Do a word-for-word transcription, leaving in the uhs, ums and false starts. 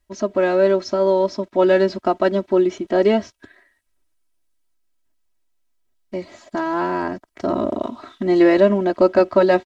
famosa por haber usado osos polares en sus campañas publicitarias. Exacto. En el verano una Coca-Cola